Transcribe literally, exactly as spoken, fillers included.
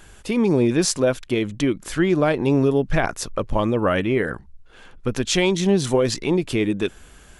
Teemingly, this left gave Duke three lightning little pats upon the right ear, but the change in his voice indicated that